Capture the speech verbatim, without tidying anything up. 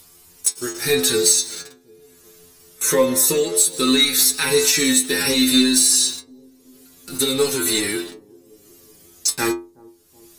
repentance from thoughts, beliefs, attitudes, behaviours that are not of you, and